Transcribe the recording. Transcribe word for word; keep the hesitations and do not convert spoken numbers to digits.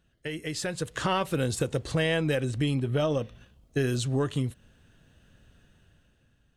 a, a sense of confidence that the plan that is being developed is working.